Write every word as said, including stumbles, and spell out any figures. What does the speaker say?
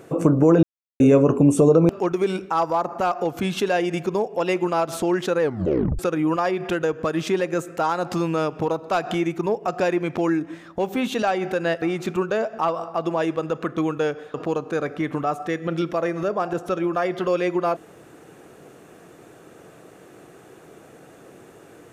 ഫുട്ബോളിൽ ഏവർക്കും സ്വാഗതം. ഒടുവിൽ ആ വാർത്ത ഒഫീഷ്യലായിരിക്കുന്നു. ഒലെ ഗുണാർ സോൾഷറെ മാഞ്ചസ്റ്റർ യുണൈറ്റഡ് പരിശീലക സ്ഥാനത്തു നിന്ന് പുറത്താക്കിയിരിക്കുന്നു. അക്കാര്യം ഇപ്പോൾ ഒഫീഷ്യലായി തന്നെ അറിയിച്ചിട്ടുണ്ട്. അതുമായി ബന്ധപ്പെട്ടുകൊണ്ട് പുറത്തിറക്കിയിട്ടുണ്ട്. ആ സ്റ്റേറ്റ്മെന്റിൽ പറയുന്നത് മാഞ്ചസ്റ്റർ യുണൈറ്റഡ് ഒലെ ഗുണാർ